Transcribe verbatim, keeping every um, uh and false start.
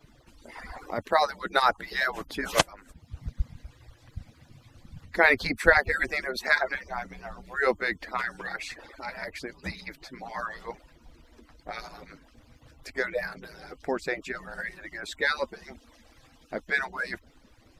I probably would not be able to um, kind of keep track of everything that was happening. I'm in a real big time rush. I actually leave tomorrow um, to go down to Port Saint Joe area to go scalloping. I've been away